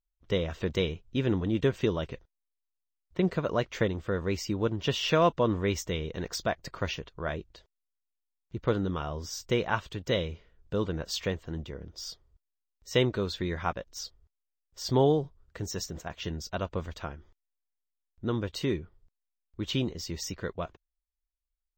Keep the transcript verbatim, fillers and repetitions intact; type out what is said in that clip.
day after day, even when you don't feel like it. Think of it like training for a race. You wouldn't just show up on race day and expect to crush it, right? You put in the miles day after day, building that strength and endurance. Same goes for your habits. Small, consistent actions add up over time. Number two, routine is your secret weapon.